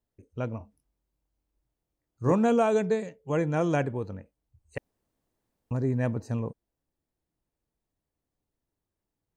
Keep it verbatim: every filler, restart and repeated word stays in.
లగ్నం. రెండు నెలలు ఆగంటే వాడి నెలలు దాటిపోతున్నాయి. మరి ఈ నేపథ్యంలో